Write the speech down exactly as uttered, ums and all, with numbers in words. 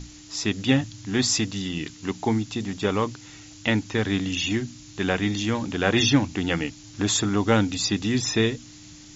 C'est bien le C D I, le comité de dialogue interreligieux de la, religion, de la région de Niamey. Le slogan du C D I, c'est